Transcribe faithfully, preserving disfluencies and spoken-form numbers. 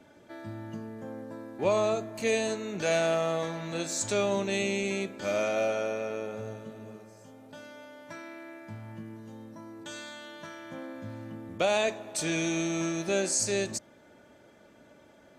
walking down the stony path, back to the city.